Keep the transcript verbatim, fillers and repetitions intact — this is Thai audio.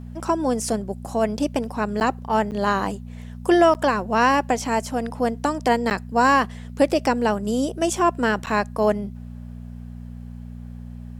ข้อมูลส่วนบุคคลที่เป็นความลับออนไลน์คุณโลกล่าวว่าประชาชนควรต้องตระหนักว่าพฤติกรรมเหล่านี้ไม่ชอบมาพากล